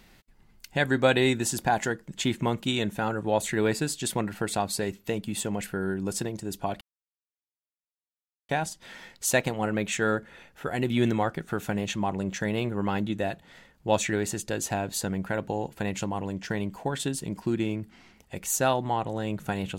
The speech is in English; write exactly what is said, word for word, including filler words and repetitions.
Hey everybody, this is Patrick, the Chief Monkey and founder of Wall Street Oasis. Just wanted to first off say thank you so much for listening to this podcast. Second, want to make sure for any of you in the market for financial modeling training, remind you that Wall Street Oasis does have some incredible financial modeling training courses, including Excel modeling, financial